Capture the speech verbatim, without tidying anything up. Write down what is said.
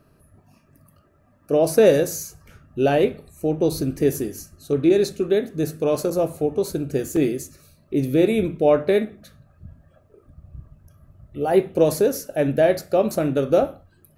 process like photosynthesis. So dear students, this process of photosynthesis is very important life process, and that comes under the